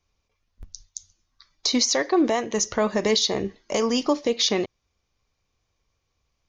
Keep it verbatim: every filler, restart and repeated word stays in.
To circumvent this prohibition, a legal fiction